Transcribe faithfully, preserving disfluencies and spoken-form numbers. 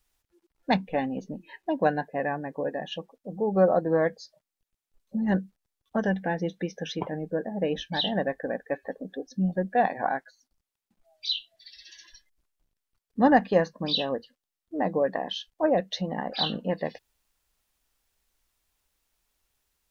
Meg kell nézni. Megvannak erre a megoldások. A Google AdWords olyan adatbázist biztosít, amiből erre is már eleve következtetni tudsz, mielőtt bevágsz. Van, aki azt mondja, hogy megoldás, olyat csinálj, ami érdekel.